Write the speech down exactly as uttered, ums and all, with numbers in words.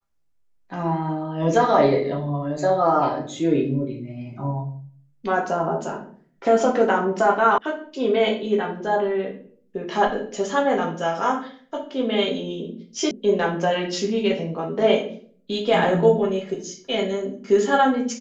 아, 여자가, 예- 어, 여자가 주요 인물이네. 어, 맞아, 맞아. 그래서 그 남자가 홧김에 이 남자를, 그 다, 제삼의 남자가 홧김에 이 시인 남자를 죽이게 된 건데, 이게 음, 알고 음. 보니 그 시계는 그 사람이